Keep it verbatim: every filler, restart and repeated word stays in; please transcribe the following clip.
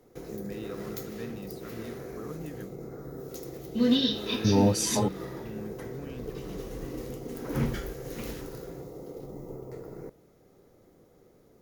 Queimei a luz do Benício, amigo. Foi horrível. Nossa. Muito ruim.